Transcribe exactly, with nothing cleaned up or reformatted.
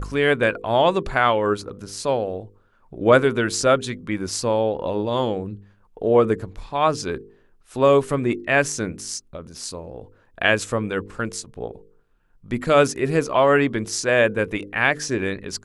clear that all the powers of the soul, whether their subject be the soul alone or the composite, flow from the essence of the soul, as from their principle, because it has already been said that the accident is